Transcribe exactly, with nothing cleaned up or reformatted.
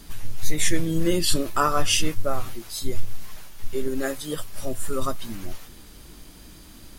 Ces cheminées sont arrachées par les tirs, et le navire prend feu rapidement.